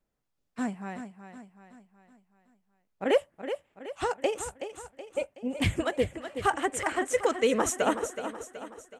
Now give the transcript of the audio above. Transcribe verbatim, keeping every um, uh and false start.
はいはいはいはいはい。あれあれあれはええええ待って待っては八八個って言いました。